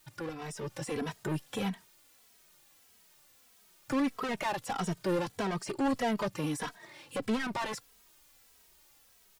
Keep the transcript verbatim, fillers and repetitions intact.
tulevaisuutta silmät tuikkien. Tuikku ja Kärtsä asettuivat taloksi uuteen kotiinsa ja pian paris